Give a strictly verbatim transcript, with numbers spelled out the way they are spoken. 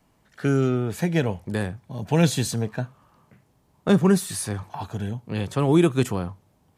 그 세계로 네. 어, 보낼 수 있습니까? 네, 보낼 수 있어요. 아, 그래요? 네, 저는 오히려 그게 좋아요.